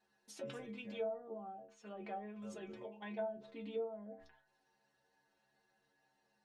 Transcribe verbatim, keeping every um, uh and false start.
support D D R a lot, so like I was like, oh my god, D D R.